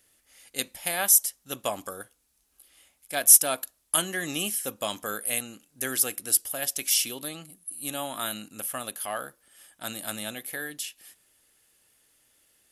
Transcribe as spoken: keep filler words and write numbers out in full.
It passed the bumper, got stuck underneath the bumper, and there's like this plastic shielding, you know, on the front of the car, on the on the undercarriage.